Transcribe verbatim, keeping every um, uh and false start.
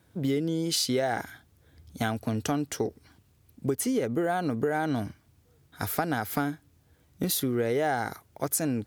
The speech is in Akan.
Beani hyia a yankontonto boti yɛ brano brano afa na afa nsuraeɛ a ɔten